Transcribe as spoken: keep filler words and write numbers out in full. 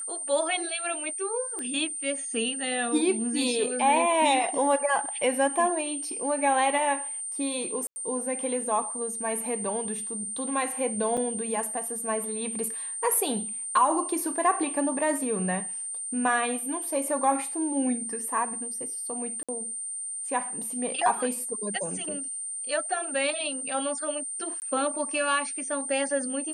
O Borro, ele lembra muito um hippie, assim, né? Uns Hippie, estilos meio é hippie. uma, ga- exatamente, uma galera que us- usa aqueles óculos mais redondos, tudo, tudo mais redondo e as peças mais livres. Assim, algo que super aplica no Brasil, né? Mas não sei se eu gosto muito, sabe? Não sei se eu sou muito, se, a- se me Eu, afeiçoa assim, tanto. eu também, eu não sou muito fã, porque eu acho que são peças muito